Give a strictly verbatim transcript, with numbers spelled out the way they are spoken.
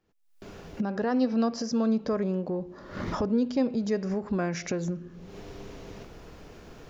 Nagranie w nocy z monitoringu. Chodnikiem idzie dwóch mężczyzn.